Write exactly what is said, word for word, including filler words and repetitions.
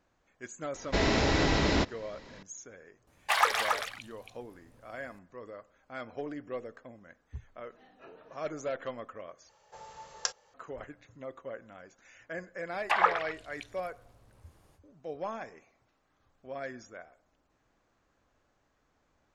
It's not something you go out and say that you're holy. I am brother, I am holy brother Comey. Uh, how does that come across? Quite, not quite nice. And and I, you know, I, I thought, but why? Why is that?